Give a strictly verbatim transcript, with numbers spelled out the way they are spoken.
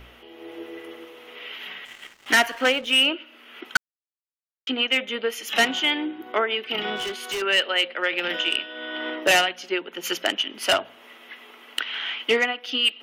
Not to play a G, you can either do the suspension or you can just do it like a regular G. But I like to do it with the suspension. So you're going to keep